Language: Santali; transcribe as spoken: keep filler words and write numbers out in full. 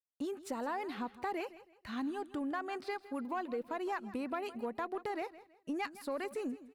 ᱤᱧ ᱪᱟᱞᱟᱣᱮᱱ ᱦᱟᱯᱛᱟ ᱨᱮ ᱛᱷᱟᱹᱱᱤᱭᱚ ᱴᱩᱨᱱᱟᱢᱮᱱᱴ ᱨᱮ ᱯᱷᱩᱴᱵᱚᱞ ᱨᱮᱯᱷᱟᱨᱤᱭᱟᱜ ᱵᱮᱵᱟᱹᱲᱤᱡ ᱜᱚᱴᱟᱵᱩᱴᱟᱹ ᱨᱮ ᱤᱧᱟᱹᱜ ᱥᱚᱨᱮᱥᱤᱧ